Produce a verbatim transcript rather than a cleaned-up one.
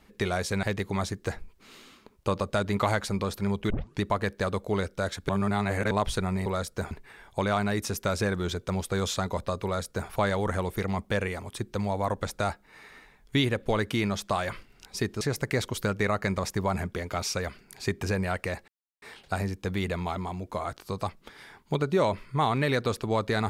nettiläisenä heti, kun mä sitten tota, täytin kahdeksantoista, niin mut yritettiin pakettiautokuljettajaksi. Noin aina heidän lapsena, niin tulee sitten, oli aina itsestäänselvyys, että musta jossain kohtaa tulee sitten faija urheilufirman periä, mutta sitten mua vaan rupesi tämä viihdepuoli kiinnostaa ja sitten sieltä keskusteltiin rakentavasti vanhempien kanssa ja sitten sen jälkeen lähdin sitten viihdemaailmaan mukaan. Että tota, mutta et joo, mä oon neljätoistavuotiaana